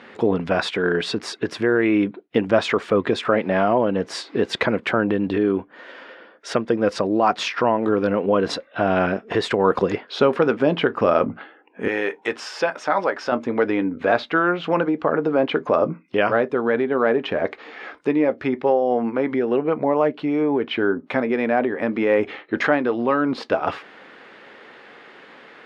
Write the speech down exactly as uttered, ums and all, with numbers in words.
investors. It's it's very investor focused right now, and it's it's kind of turned into something that's a lot stronger than it was uh, historically. So for the venture club, it, it sounds like something where the investors want to be part of the venture club. Yeah. Right? They're ready to write a check. Then you have people maybe a little bit more like you, which you're kind of getting out of your M B A. You're trying to learn stuff.